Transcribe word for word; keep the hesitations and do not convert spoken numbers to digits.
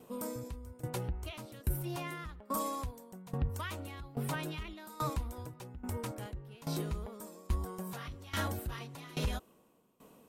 kesho si yako. Fanya ufanyalo, kumbuka kesho. Fanya ufanyayo.